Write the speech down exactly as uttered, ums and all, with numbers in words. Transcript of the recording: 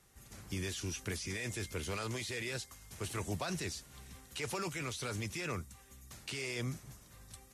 y de sus presidentes, personas muy serias, pues preocupantes. ¿Qué fue lo que nos transmitieron? Que